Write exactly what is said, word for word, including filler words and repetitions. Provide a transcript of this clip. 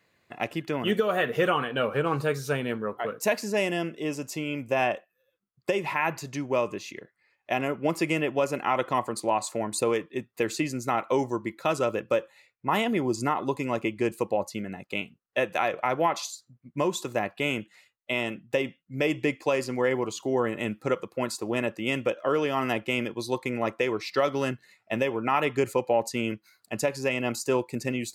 I keep doing you it. You go ahead. Hit on it. No, hit on Texas A and M real quick. Right. Texas A and M is a team that they've had to do well this year. And once again, it wasn't out-of-conference loss for them, so it, it, their season's not over because of it. But Miami was not looking like a good football team in that game. I, I watched most of that game, and they made big plays and were able to score and, and put up the points to win at the end. But early on in that game, it was looking like they were struggling, and they were not a good football team. And Texas A and M still continues